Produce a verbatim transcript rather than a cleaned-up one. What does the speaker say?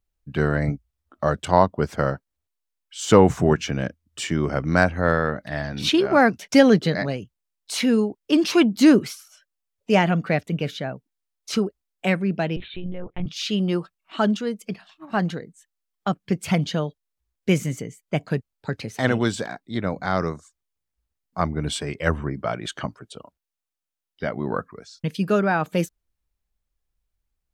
during our talk with her. So fortunate to have met her. And she uh, worked diligently and- to introduce the At Home Craft and Gift Show to everybody she knew. And she knew hundreds and hundreds of potential businesses that could participate. And it was, you know, out of, I'm going to say, everybody's comfort zone that we worked with. If you go to our Facebook